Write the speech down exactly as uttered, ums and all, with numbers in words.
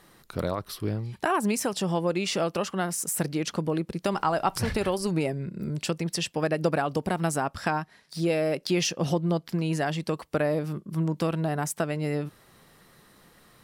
relaxujem. Dáva zmysel, čo hovoríš, trošku nás srdiečko boli pri tom, ale absolútne rozumiem, čo tým chceš povedať. Dobre, ale dopravná zápcha je tiež hodnotný zážitok pre vnútorné nastavenie.